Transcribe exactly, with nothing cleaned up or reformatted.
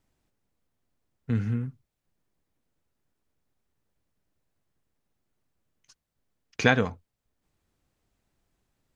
Ujú. Claro.